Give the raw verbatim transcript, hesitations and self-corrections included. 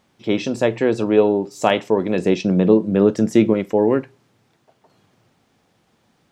education sector as a real site for organization and militancy going forward?